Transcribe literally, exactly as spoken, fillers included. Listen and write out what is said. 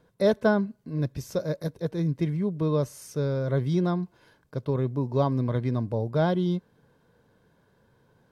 Это, напис... это, это интервью было с раввином, который был главным раввином Болгарии.